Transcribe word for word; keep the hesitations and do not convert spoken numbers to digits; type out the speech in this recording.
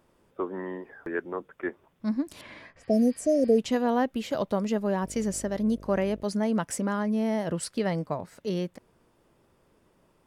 pracovní jednotky. Mm-hmm. Stanice Deutsche Welle píše o tom, že vojáci ze Severní Koreje poznají maximálně ruský venkov. I